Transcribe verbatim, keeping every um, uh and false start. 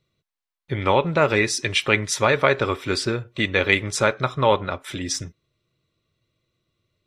Im Norden Dares entspringen zwei weitere Flüsse, die in der Regenzeit nach Norden abfließen.